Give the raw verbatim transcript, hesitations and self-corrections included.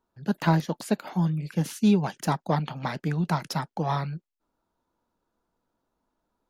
不太熟悉漢語嘅思維習慣同埋表達習慣